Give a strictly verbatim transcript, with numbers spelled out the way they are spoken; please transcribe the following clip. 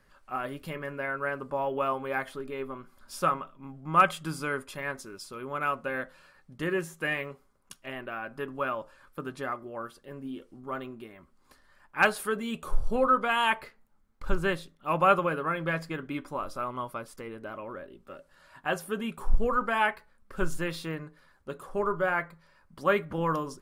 Uh, he came in there and ran the ball well, and we actually gave him some much-deserved chances. So he went out there, did his thing, and uh, did well for the Jaguars in the running game. As for the quarterback position, oh, by the way, the running backs get a B plus. I don't know if I stated that already, but as for the quarterback position, the quarterback, Blake Bortles,